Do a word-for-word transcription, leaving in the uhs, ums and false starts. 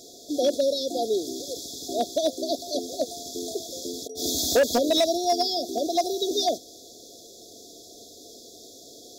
ठंड लग रही है ना, ठंड लग रही है तुमको?